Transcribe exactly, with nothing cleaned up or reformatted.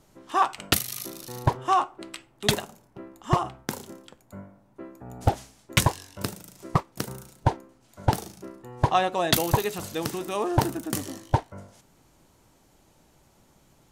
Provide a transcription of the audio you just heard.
하! 하! 여기다. 하! 아 잠깐만 너무 세게 쳤어. 너무 너무